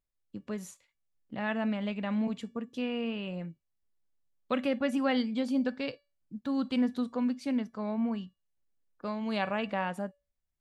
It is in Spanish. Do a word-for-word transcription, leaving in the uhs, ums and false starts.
Y pues la verdad me alegra mucho porque, porque pues igual yo siento que tú tienes tus convicciones como muy, como muy arraigadas a-